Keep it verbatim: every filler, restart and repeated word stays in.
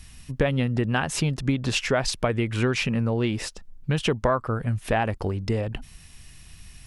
Benyon did not seem to be distressed by the exertion in the least. Mister Barker emphatically did.